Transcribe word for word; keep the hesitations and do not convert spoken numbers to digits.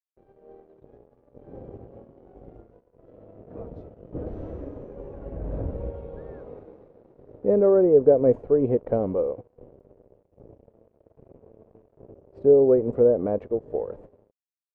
And already I've got my three-hit combo. Still waiting for that magical fourth.